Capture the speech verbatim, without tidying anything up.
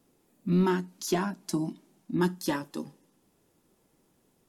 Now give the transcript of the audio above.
macchiato, macchiato.